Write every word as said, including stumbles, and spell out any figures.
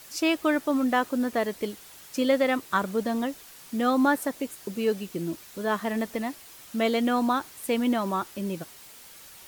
ആശയക്കുഴപ്പമുണ്ടാക്കുന്ന തരത്തിൽ ചിലതരം അർബുദങ്ങൾ നോമ സഫിക്സ് ഉപയോഗിക്കുന്നു, ഉദാഹരണത്തിന് മെലനോമ, സെമിനോമ എന്നിവ.